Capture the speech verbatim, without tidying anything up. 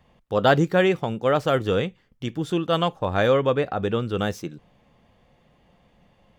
পদাধিকাৰী শংকৰাচাৰ্যই টিপু চুলতানক সহায়ৰ বাবে আবেদন জনাইছিল